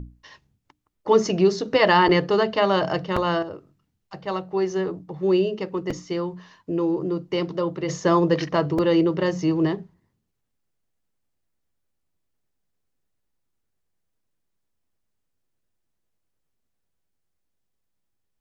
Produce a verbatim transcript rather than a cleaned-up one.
conseguiu superar, né, toda aquela, aquela, aquela coisa ruim que aconteceu no, no tempo da opressão, da ditadura aí no Brasil, né?